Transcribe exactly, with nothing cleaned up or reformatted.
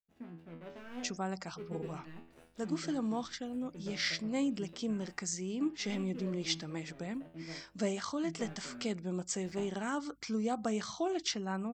תשובה לכך ברורה. לגוף ולמוח שלנו יש שני דלקים מרכזיים שהם יודעים להשתמש בהם, והיכולת לתפקד במצבי רעב תלויה ביכולת שלנו